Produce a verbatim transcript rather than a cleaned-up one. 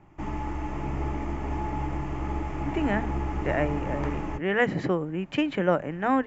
I think ah that I I realise also they change a lot and now